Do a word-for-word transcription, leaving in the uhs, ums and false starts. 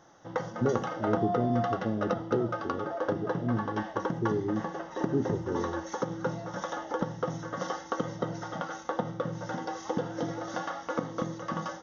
This would again provide bullshit for the animated series Superboy.